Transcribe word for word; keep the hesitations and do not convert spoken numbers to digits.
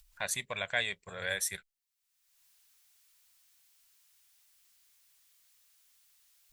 así por la calle, podría decir.